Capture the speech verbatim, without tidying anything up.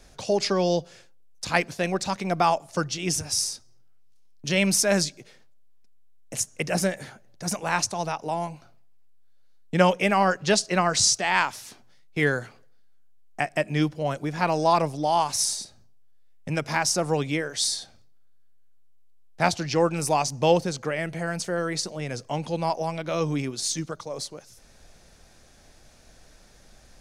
cultural type thing. We're talking about for Jesus. James says it's, it doesn't, it doesn't last all that long. You know, in our just in our staff here at, at New Point, we've had a lot of loss in the past several years. Pastor Jordan's lost both his grandparents very recently and his uncle not long ago, who he was super close with.